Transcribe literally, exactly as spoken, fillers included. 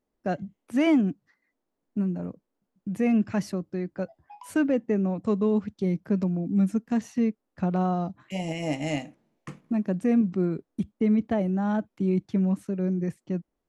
が全なんだろう全箇所というかすべての都道府県行くのも難しいから、ええええ、なんか全部行ってみたいなっていう気もするんですけ